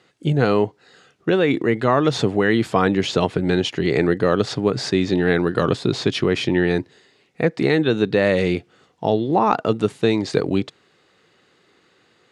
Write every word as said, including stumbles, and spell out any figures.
You know, really, regardless of where you find yourself in ministry and regardless of what season you're in, regardless of the situation you're in, at the end of the day, a lot of the things that we